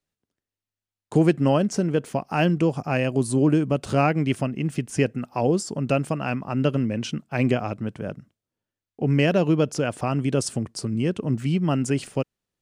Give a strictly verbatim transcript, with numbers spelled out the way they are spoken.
Covid neunzehn wird vor allem durch Aerosole übertragen, die von Infizierten aus und dann von einem anderen Menschen eingeatmet werden. Um mehr darüber zu erfahren, wie das funktioniert und wie man sich vor